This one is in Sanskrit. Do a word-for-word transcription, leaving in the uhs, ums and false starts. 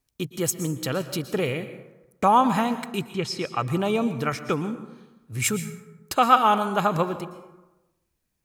इत्यस्मिन् चलच्चित्रे टाम् हैङ्क् इत्यस्य अभिनयं द्रष्टुं विशुद्धः आनन्दः भवति।